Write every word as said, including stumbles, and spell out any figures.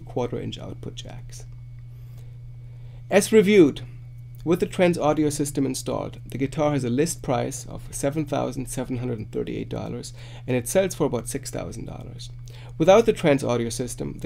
quarter inch output jacks. As reviewed, with the Trends audio system installed, the guitar has a list price of seven thousand seven hundred thirty-eight dollars and it sells for about six thousand dollars. Without the Trends audio system,